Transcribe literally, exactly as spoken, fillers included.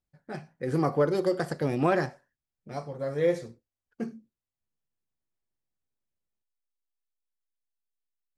Eso me acuerdo, yo creo que hasta que me muera. Me voy a acordar de eso.